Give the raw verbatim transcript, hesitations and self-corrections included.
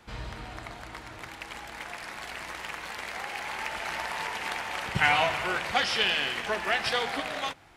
Pound percussion from Rancho Cucamonga.